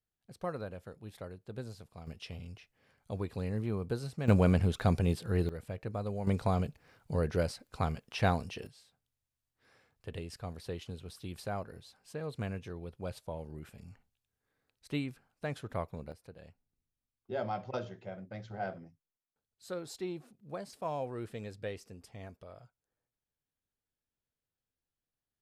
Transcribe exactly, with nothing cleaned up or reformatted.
As part of that effort, we've started The Business of Climate Change, a weekly interview with businessmen and women whose companies are either affected by the warming climate or address climate challenges. Today's conversation is with Steve Souders, sales manager with Westfall Roofing. Steve, thanks for talking with us today. Yeah, my pleasure, Kevin. Thanks for having me. So, Steve, Westfall Roofing is based in Tampa.